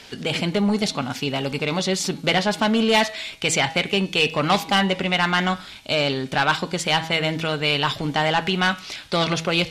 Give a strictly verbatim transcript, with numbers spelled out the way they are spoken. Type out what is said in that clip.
de gente muy desconocida. Lo que queremos es ver a esas familias, que se acerquen, que conozcan de primera mano el trabajo que se hace dentro de la Junta de la Pima, todos los proyectos